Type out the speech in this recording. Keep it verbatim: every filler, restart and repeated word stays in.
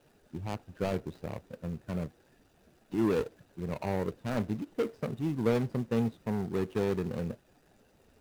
You have to drive yourself and kind of do it, you know, all the time. Did you take some, did you learn some things from Richard and, and